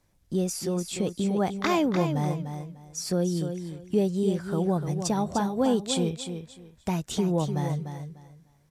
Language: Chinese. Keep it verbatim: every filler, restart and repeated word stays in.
耶稣却因为爱我们，所以愿意和我们交换位置，代替我们。